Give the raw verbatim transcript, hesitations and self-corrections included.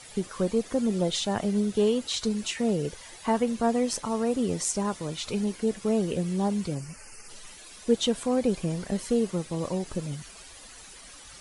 He quitted the militia and engaged in trade, having brothers already established in a good way in London, which afforded him a favourable opening.